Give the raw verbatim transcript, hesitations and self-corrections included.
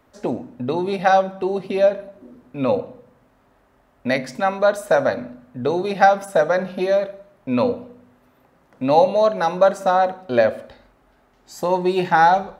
two. Do we have two here? No. Next number seven. Do we have seven here? No. No more numbers are left. So we have